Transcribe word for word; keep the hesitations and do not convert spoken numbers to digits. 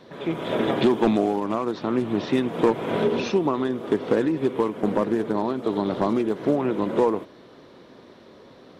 Yo como gobernador de San Luis me siento sumamente feliz de poder compartir este momento con la familia Funes, con todos los